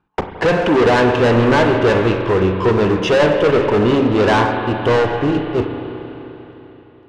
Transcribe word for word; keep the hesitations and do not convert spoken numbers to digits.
Cattura anche animali terricoli come lucertole, conigli, ratti, topi e